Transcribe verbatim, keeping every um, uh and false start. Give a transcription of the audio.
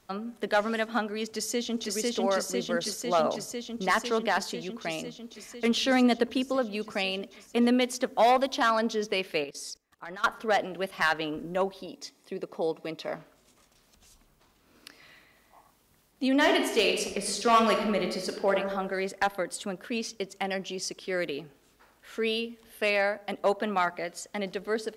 The government of Hungary's decision to decision, restore decision, reverse decision, flow, decision, natural decision, gas decision, to Ukraine, decision, decision, ensuring that the people of Ukraine, in the midst of all the challenges they face, are not threatened with having no heat through the cold winter. The United States is strongly committed to supporting Hungary's efforts to increase its energy security. Free, fair, and open markets and a diversification